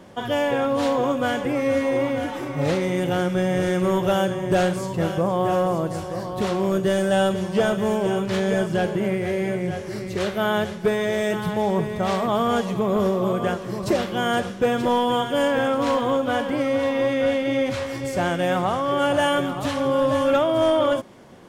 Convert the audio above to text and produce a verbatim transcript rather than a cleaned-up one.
اومدی ای غم مقدس که باز تو دلم جوونه زدی. چقدر بهت محتاج بودم، چقدر به موقع اومدی. سر حالم تو روز